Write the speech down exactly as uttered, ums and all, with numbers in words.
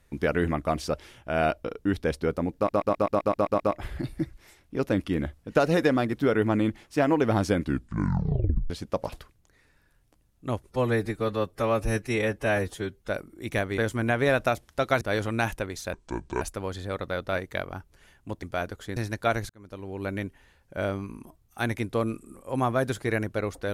ryhmän kanssa ää, yhteistyötä, mutta ta, ta, ta, ta, ta, ta, ta, jotenkin. Tämä Hetemäenkin työryhmä, niin sehän oli vähän sen tyyppinen. Se sitten tapahtui. No, poliitikot ottavat heti etäisyyttä ikäviä. Jos mennään vielä taas takaisin, tai jos on nähtävissä, että tästä voisi seurata jotain ikävää, mutta päätöksiin sinne kahdeksankymmentäluvulle, niin äm, ainakin tuon oman väitöskirjani perusteella